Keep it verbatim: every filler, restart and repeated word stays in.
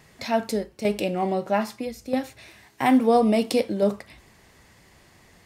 how to take a normal glass P S D F and we'll make it look